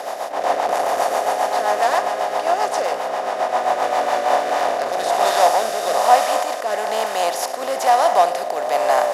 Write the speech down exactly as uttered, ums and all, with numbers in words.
ভয় ভীতির কারণে মেয়ের স্কুলে যাওয়া বন্ধ করবেন না।